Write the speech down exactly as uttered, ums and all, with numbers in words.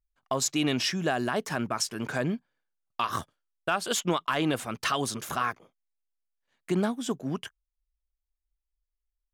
aus denen Schüler Leitern basteln können? Ach, das ist nur eine von tausend Fragen. Genauso gut